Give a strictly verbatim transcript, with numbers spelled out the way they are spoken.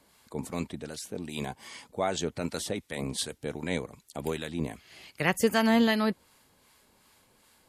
confronti della sterlina, quasi ottantasei pence per un euro. A voi la linea. Grazie Zanella. Noi